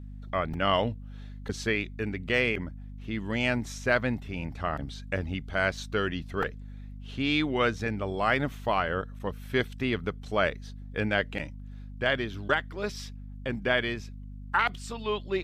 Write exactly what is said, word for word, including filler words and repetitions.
Uh, no, because, see, in the game, he ran seventeen times, and he passed thirty-three. He was in the line of fire for fifty of the plays in that game. That is reckless, and that is absolutely